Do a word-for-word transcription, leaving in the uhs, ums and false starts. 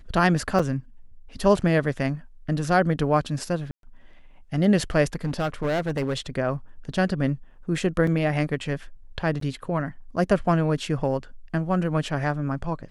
But I am his cousin. He told me everything, and desired me to watch instead of him, and in his place to conduct wherever they wished to go, the gentleman who should bring me a handkerchief tied at each corner, like that one in which you hold, and one in which I have in my pocket.